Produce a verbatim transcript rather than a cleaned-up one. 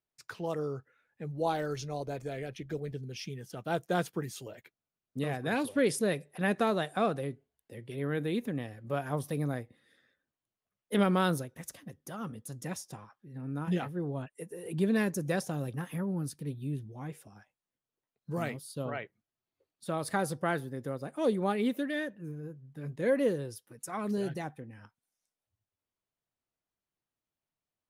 clutter and wires and all that that actually go into the machine and stuff. That that's pretty slick. Yeah, that was, that was pretty slick. And I thought like, oh, they they're getting rid of the Ethernet, but I was thinking like, in my mind, I was like, that's kind of dumb. It's a desktop, you know. Not yeah. everyone, it, it, given that it's a desktop, like not everyone's going to use Wi-Fi, right? Know? So right. So I was kind of surprised with it. I was like, oh, you want Ethernet? Uh, there it is, but it's on the exactly. adapter now.